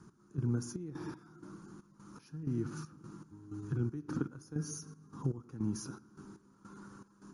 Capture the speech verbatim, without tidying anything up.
المسيح شايف البيت في الأساس هو كنيسة،